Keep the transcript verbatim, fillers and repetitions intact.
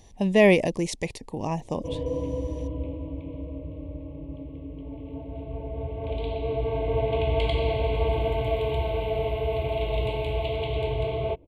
A very ugly spectacle, I thought.